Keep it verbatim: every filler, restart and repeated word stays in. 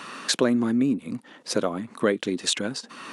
"Explain my meaning?" said I, greatly distressed.